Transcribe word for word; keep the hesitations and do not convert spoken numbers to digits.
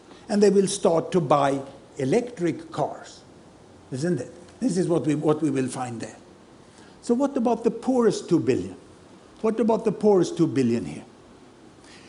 And they will start to buy electric cars, isn't it? This is what we, what we will find there. So what about the poorest two billion? What about the poorest two billion here?